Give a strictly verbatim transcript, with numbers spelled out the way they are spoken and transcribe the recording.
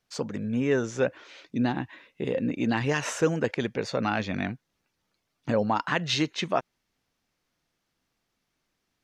sobremesa e na, é, e na reação daquele personagem, né? É uma adjetivação